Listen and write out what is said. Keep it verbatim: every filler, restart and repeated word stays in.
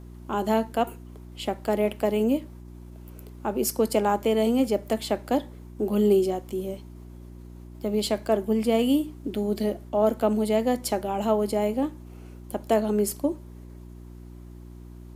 आधा कप शक्कर ऐड करेंगे। अब इसको चलाते रहेंगे जब तक शक्कर घुल नहीं जाती है। जब ये शक्कर घुल जाएगी, दूध और कम हो जाएगा, अच्छा गाढ़ा हो जाएगा, तब तक हम इसको